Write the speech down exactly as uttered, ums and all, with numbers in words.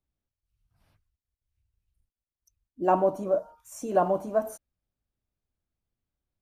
La motiva- sì, la motivazione.